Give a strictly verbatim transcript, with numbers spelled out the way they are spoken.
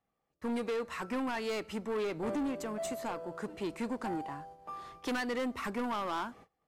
동료 배우 박용화의 비보의 모든 일정을 취소하고 급히 귀국합니다. 김하늘은 박용화와